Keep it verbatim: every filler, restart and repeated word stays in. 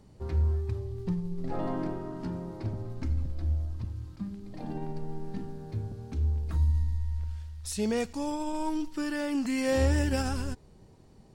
Si me comprendiera